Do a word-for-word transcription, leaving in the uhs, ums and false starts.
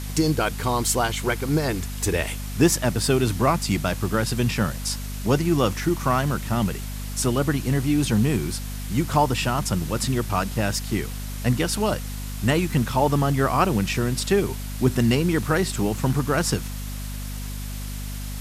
LinkedIn.com slash recommend today. This episode is brought to you by Progressive Insurance. Whether you love true crime or comedy, celebrity interviews or news, you call the shots on what's in your podcast queue. And guess what? Now you can call them on your auto insurance too with the Name Your Price tool from Progressive.